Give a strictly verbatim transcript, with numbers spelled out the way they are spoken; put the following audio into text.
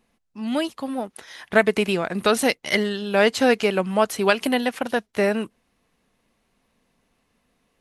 muy como repetitivo. Entonces, el, lo hecho de que los mods, igual que en el Left four Dead, te den